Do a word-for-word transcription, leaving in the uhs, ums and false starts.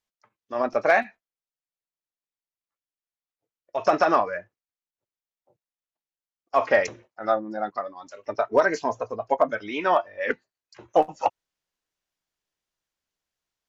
novantatré? ottantanove? Ok, non era ancora novanta, ottanta. Guarda che sono stato da poco a Berlino e